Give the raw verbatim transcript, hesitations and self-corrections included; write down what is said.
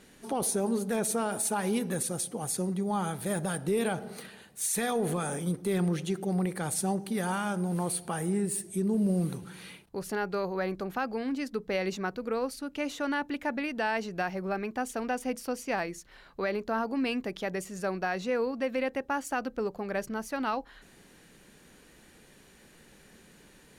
possamos dessa, sair dessa situação de uma verdadeira selva em termos de comunicação que há no nosso país e no mundo. O senador Wellington Fagundes, do P L de Mato Grosso, questiona a aplicabilidade da regulamentação das redes sociais. O Wellington argumenta que a decisão da A G U deveria ter passado pelo Congresso Nacional